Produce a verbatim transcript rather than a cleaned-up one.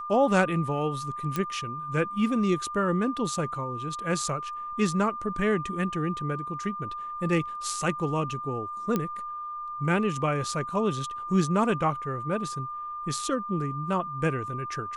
All that involves the conviction that even the experimental psychologist, as such, is not prepared to enter into medical treatment, and a psychological clinic, managed by a psychologist who is not a doctor of medicine, is certainly not better than a church.